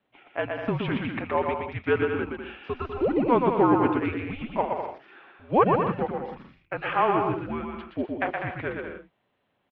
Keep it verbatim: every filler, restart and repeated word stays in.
and socio-economic development. So this morning on the Forum today, we ask, what is the F O S and how has it worked for Africa?